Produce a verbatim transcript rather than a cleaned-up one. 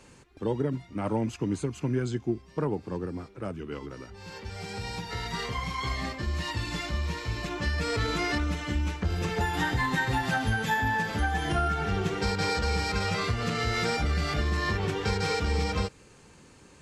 Program na romskom i srpskom jeziku prvog programa Radio Beograda.